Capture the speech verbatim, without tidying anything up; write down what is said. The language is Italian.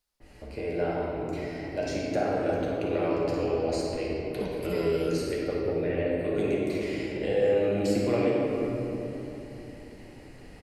Che la, la città aveva tutto un altro aspetto eh, Ok. rispetto a come, ecco, quindi ehm, sicuramente